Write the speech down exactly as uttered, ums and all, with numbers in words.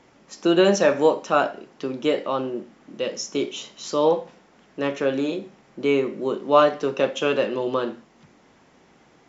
Students have worked hard to get on that stage, so naturally they would want to capture that moment.